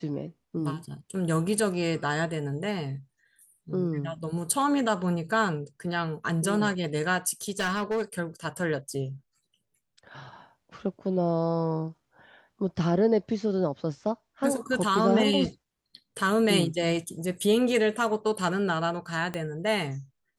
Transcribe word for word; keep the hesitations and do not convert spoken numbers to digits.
요즘엔. 음, 맞아. 좀 여기저기에 놔야 되는데, 음, 내가 음, 너무 처음이다 보니까 그냥 음. 안전하게 내가 지키자 하고 결국 다 털렸지. 그렇구나. 뭐 다른 에피소드는 없었어? 그래서 한, 그 거기서 한국, 다음에, 다음에 음, 이제, 이제 비행기를 타고 또 다른 나라로 가야 되는데,